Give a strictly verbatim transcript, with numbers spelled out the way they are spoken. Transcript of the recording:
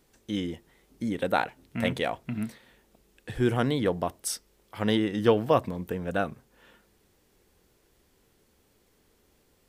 i, i det där, mm. tänker jag. Mm. Hur har ni jobbat? Har ni jobbat någonting med den?